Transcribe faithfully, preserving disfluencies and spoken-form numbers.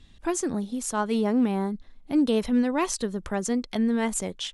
Presently he saw the young man, and gave him the rest of the present and the message.